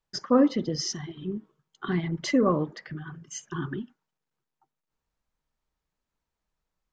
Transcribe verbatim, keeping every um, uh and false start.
was quoted as saying, "I am too old to command this army."